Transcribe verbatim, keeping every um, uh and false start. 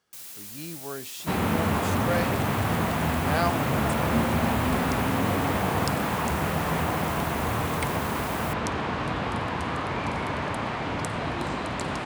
For ye were as sheep going astray, now